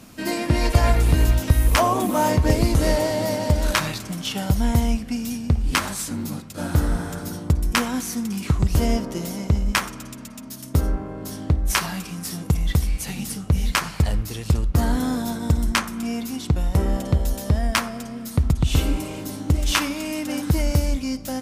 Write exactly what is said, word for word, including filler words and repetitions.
Oh my baby, хартанча би яасан удаа яасан их хүлээвдээ цагийн зүг эрг цагийн зүг эрг амьдрал удаан эргэж байна.